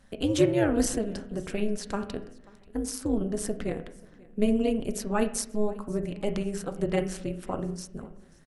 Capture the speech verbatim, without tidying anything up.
The engineer whistled, the train started, and soon disappeared, mingling its white smoke with the eddies of the densely falling snow.